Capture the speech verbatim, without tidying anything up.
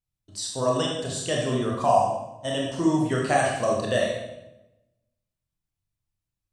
for a link to schedule your call and improve your cash flow today.